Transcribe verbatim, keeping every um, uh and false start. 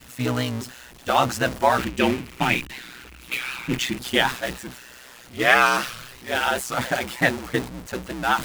feelings. Dogs that bark don't bite. Which, yeah, it's, yeah, yeah. So again, to, to not